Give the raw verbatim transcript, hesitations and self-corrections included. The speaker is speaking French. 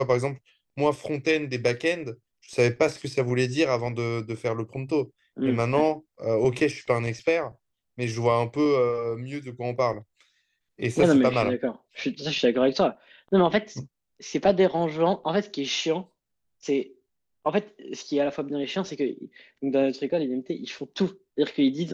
par exemple, moi, front-end et back-end, je ne savais pas ce que ça voulait dire avant de, de faire le Pronto. Et Mm. maintenant, euh, ok, je ne suis pas un expert, mais je vois un peu euh, mieux de quoi on parle. Et ça, Ouais, non, c'est mais pas je suis mal. d'accord. Je suis, ça, je suis d'accord avec toi. Non, mais en fait, c'est pas dérangeant. En fait, ce qui est chiant, c'est. En fait, ce qui est à la fois bien et chiant, c'est que donc, dans notre école, les I M T, ils font tout. C'est-à-dire qu'ils disent